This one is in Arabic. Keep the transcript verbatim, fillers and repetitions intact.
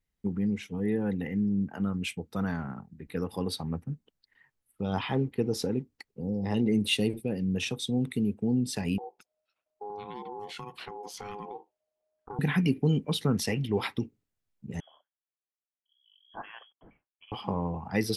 وبينه شوية، لأن أنا مش مقتنع بكده خالص عامة. فحال كده أسألك، آه، هل أنت شايفة إن الشخص ممكن يكون سعيد؟ ماشي، أنا بحب السهرة. ممكن حد يكون أصلا سعيد لوحده؟ يعني بصراحة عايز